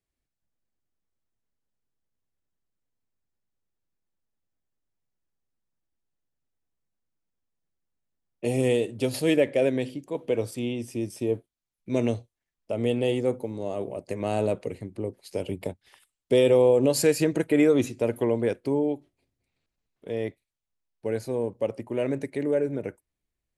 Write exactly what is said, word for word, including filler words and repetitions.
Eh, yo soy de acá de México, pero sí, sí, sí. he- Bueno, también he ido como a Guatemala, por ejemplo, Costa Rica. Pero no sé, siempre he querido visitar Colombia. Tú, eh, por eso, particularmente, ¿qué lugares me recomiendas?